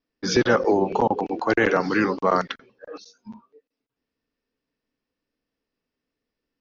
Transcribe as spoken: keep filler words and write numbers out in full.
izira ubu bwoko bukorera muri rubanda